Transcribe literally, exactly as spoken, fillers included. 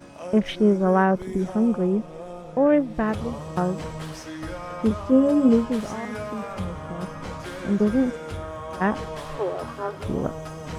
if she is allowed to be hungry or is badly bugged. She soon loses all speech and doesn't act or how she looks.